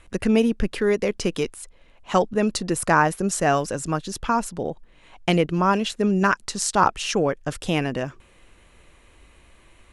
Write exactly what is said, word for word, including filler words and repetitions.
The committee procured their tickets, helped them to disguise themselves as much as possible, and admonished them not to stop short of Canada.